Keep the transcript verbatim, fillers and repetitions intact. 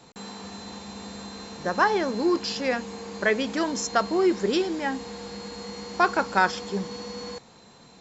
Давай лучше проведем с тобой время по какашке.